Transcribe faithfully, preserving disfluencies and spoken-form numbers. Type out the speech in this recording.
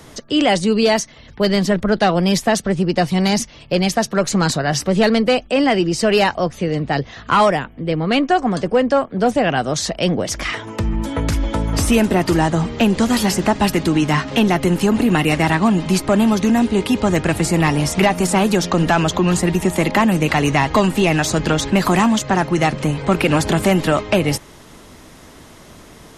Y las lluvias pueden ser protagonistas, precipitaciones en estas próximas horas, especialmente en la divisoria occidental. Ahora, de momento, como te cuento, doce grados en Huesca. Siempre a tu lado, en todas las etapas de tu vida. En la atención primaria de Aragón disponemos de un amplio equipo de profesionales. Gracias a ellos contamos con un servicio cercano y de calidad. Confía en nosotros, mejoramos para cuidarte, porque nuestro centro eres